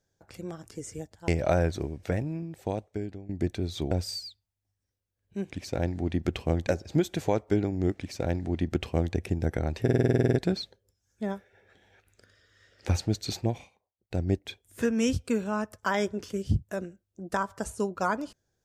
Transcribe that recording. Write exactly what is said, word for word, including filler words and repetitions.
akklimatisiert haben. Okay, also wenn Fortbildung bitte so, dass hm. möglich sein, wo die Betreuung, also es müsste Fortbildung möglich sein, wo die Betreuung der Kinder garantiert ist. Ja. Was müsste es noch, damit? Für mich gehört eigentlich, ähm, darf das so gar nicht